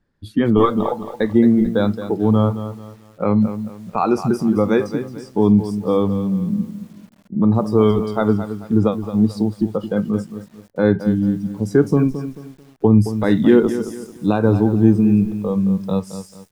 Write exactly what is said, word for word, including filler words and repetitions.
Vielen Leuten auch erging während Corona, ähm, war alles ein bisschen überwältigt und ähm, man hatte teilweise viele Sachen nicht so viel Verständnis, äh, die, die passiert sind. Und bei ihr ist es leider so gewesen, ähm, dass